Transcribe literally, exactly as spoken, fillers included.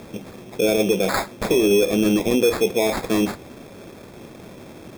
That'll give us two, and then the inverse of loss terms